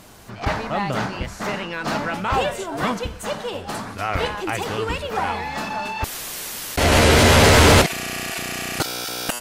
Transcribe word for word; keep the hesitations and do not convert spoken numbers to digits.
I'm done. You're sitting on the remote. Here's your magic huh? ticket. Sorry, it can I take you anywhere.